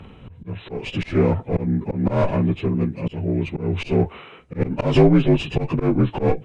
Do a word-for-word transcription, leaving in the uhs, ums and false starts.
thoughts to share on, on that and the tournament as a whole as well. So um, as always, lots to talk about. We've got